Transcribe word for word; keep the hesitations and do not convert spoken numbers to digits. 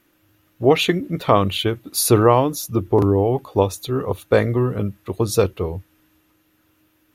Washington Township surrounds the borough cluster of Bangor and Roseto.